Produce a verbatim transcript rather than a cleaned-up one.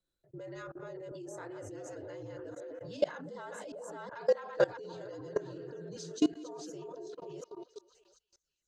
मैंने आपको ये सारे अभ्यास बताए हैं, अगर ये अभ्यास एक साथ अगर आप करते हैं तो निश्चित तौर से